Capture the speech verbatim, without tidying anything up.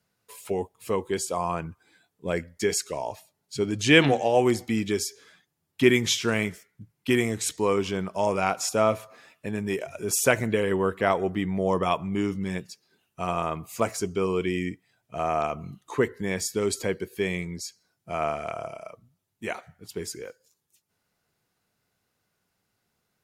for, focused on like disc golf. So the gym will always be just getting strength, getting explosion, all that stuff. And then the, the secondary workout will be more about movement, um, flexibility, um, quickness, those type of things. Uh, yeah, that's basically it.